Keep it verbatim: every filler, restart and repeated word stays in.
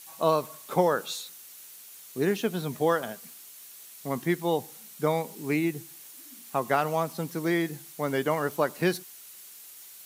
of course. Leadership is important. When people don't lead how God wants them to lead, when they don't reflect his